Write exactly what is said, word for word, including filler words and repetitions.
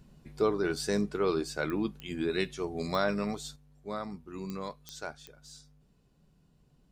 Director del Centro de Salud y Derechos Humanos Juan Bruno Zayas.